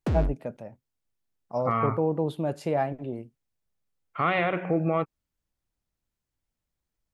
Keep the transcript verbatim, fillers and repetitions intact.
क्या दिक्कत है? और हाँ। फोटो वोटो उसमें अच्छी आएंगी। हाँ यार खूब मौज।